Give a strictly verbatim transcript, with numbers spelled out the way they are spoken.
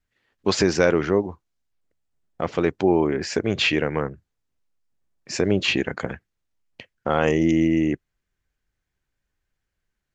Você zera o jogo? Aí eu falei, pô, isso é mentira, mano. Isso é mentira, cara. Aí,